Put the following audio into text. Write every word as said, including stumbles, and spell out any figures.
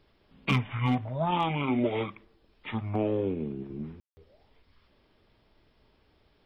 If you'd really like to know